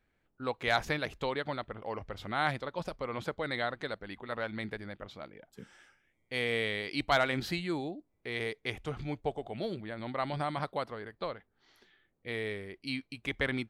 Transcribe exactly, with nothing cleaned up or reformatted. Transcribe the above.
lo que hace la historia con la o los personajes y toda la cosa, pero no se puede negar que la película realmente tiene personalidad. Sí. Eh, y para el M C U, eh, esto es muy poco común. Ya nombramos nada más a cuatro directores. Eh, y, y que permit